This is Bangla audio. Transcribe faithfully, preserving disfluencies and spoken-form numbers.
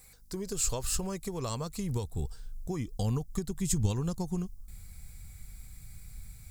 তুমি তো সব সময় কেবল আমাকেই বকো, কই অনককে তো কিছু বলো না কখনো?